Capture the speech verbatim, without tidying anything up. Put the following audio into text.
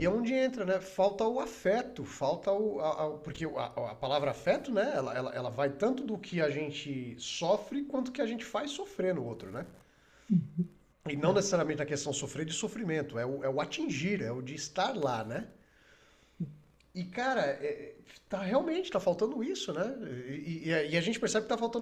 E é onde entra, né? Falta o afeto, falta o... A, a, porque a, a palavra afeto, né? Ela, ela, ela vai tanto do que a gente sofre quanto que a gente faz sofrer no outro, né? Uhum. E não necessariamente a questão sofrer de sofrimento, é o, é o atingir, é o de estar lá, né? E, cara, é, tá, realmente tá faltando isso, né? E, e, e a gente percebe que tá faltando